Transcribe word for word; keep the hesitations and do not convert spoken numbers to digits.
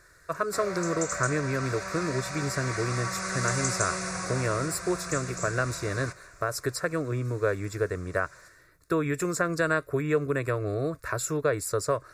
함성 등으로 감염 위험이 높은 오십 인 이상이 모이는 집회나 행사, 공연, 스포츠 경기 관람 시에는 마스크 착용 의무가 유지가 됩니다. 또 유증상자나 고위험군의 경우 다수가 있어서